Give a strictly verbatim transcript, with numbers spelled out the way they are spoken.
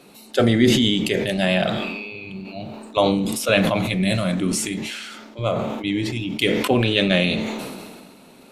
จะมีวิธีเก็บยังไงอ่ะลองแสดงความเห็นให้หน่อยดูสิว่าแบบมีวิธีเก็บพวกนี้ยังไง